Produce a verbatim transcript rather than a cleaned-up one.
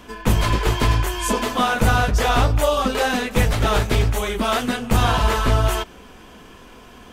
சும்மா ராஜா போல கெத்தானி போய் வானன்